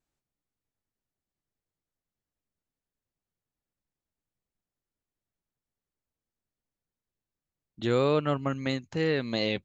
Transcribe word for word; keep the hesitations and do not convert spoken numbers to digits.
Yo normalmente me